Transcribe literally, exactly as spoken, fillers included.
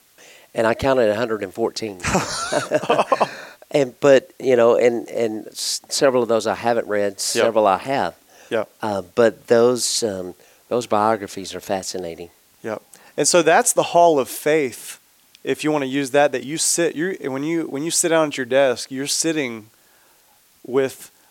And I counted one hundred fourteen. and But, you know, and, and several of those I haven't read, several yep. I have. Yeah. Uh, but those um, those biographies are fascinating. Yep. And so that's the hall of faith, if you want to use that, that you sit, you when you when you sit down at your desk, you're sitting with